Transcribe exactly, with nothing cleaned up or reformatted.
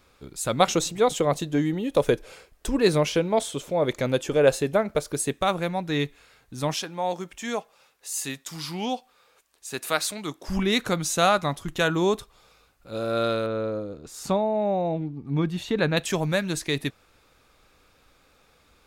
Ça marche aussi bien sur un titre de huit minutes en fait. Tous les enchaînements se font avec un naturel assez dingue parce que c'est pas vraiment des enchaînements en rupture. C'est toujours cette façon de couler comme ça d'un truc à l'autre euh, sans modifier la nature même de ce qui a été.